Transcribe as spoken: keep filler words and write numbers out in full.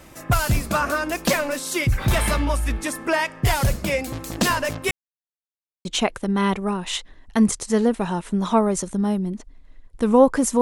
Bodies behind the counter shit. Guess I must have just blacked out again. Not again. To check the mad rush and to deliver her from the horrors of the moment, the raucous voice